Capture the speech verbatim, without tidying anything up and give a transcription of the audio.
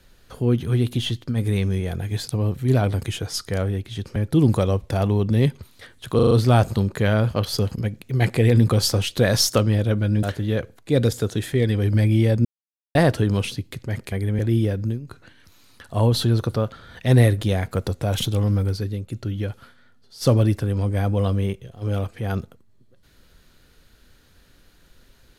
hogy, hogy egy kicsit megrémüljenek, és a világnak is ez kell, hogy egy kicsit meg tudunk adaptálódni, csak az látnunk kell, azt, meg, meg kell élnünk azt a stresszt, ami erre bennünk. Hát ugye kérdezted, hogy félni vagy megijedni. Lehet, hogy most itt meg kell ijednünk, ahhoz, hogy azokat az energiákat a társadalom meg az egyén ki tudja szabadítani magából, ami, ami alapján